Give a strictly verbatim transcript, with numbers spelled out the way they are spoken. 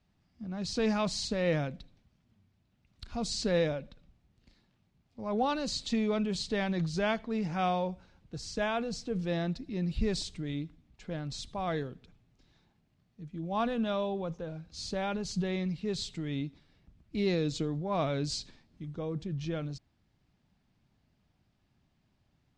And I say, how sad. How sad. Well, I want us to understand exactly how the saddest event in history transpired. If you want to know what the saddest day in history is or was, you go to Genesis.